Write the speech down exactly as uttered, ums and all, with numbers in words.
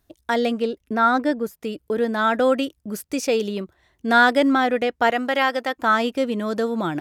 അല്ലെങ്കിൽ നാഗ ഗുസ്തി ഒരു നാടോടി ഗുസ്തിശൈലിയും നാഗന്മാരുടെ പരമ്പരാഗത കായിക വിനോദവുമാണ്.